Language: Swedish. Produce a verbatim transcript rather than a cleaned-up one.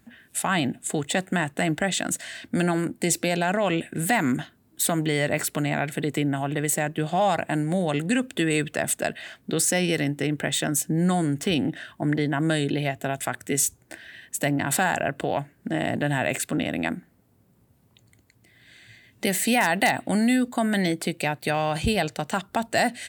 fine, fortsätt mäta impressions. Men om det spelar roll vem som blir exponerad för ditt innehåll, det vill säga att du har en målgrupp du är ute efter, då säger inte impressions någonting om dina möjligheter att faktiskt stänga affärer på eh, den här exponeringen. Det fjärde, och nu kommer ni tycka att jag helt har tappat det,